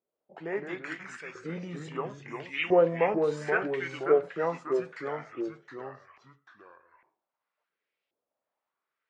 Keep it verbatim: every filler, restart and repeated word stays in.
Clé des crises, d'illusions, d'éloignement, de cercle de confiance, confiance, confiance.